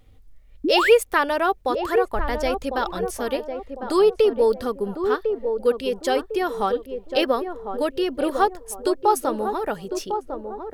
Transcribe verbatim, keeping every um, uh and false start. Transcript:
ଏହି ସ୍ଥାନର ପଥର କଟାଯାଇଥିବା ଅଂଶରେ ଦୁଇଟି ବୌଦ୍ଧ ଗୁମ୍ଫା, ଗୋଟିଏ ଚୈତ୍ୟ ହଲ୍ ଏବଂ ଗୋଟିଏ ବୃହତ୍ ସ୍ତୂପ ସମୂହ ରହିଛି ।